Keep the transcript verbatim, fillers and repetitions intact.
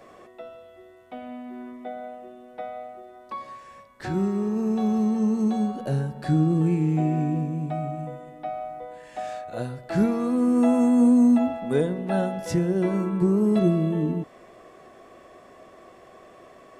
Ku akui, aku memang cemburu.